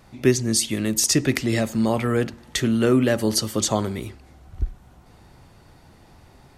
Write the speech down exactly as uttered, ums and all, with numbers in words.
Business units typically have moderate to low levels of autonomy.